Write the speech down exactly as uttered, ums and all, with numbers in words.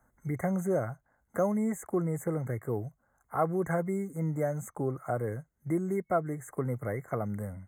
बिथांजोआ गावनि स्कुलनि सोलोंथाइखौ आबु धाबी इन्डियान स्कुल आरो दिल्ली पाब्लिक स्कुलनिफ्राय खालामदों।